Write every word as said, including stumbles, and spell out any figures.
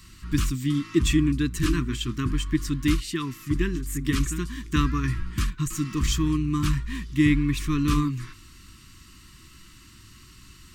Bist du wie Itchin und der Tellerwäscher, dabei spielst du dich auf wie der letzte Gangster. Dabei hast du doch schon mal gegen mich verloren.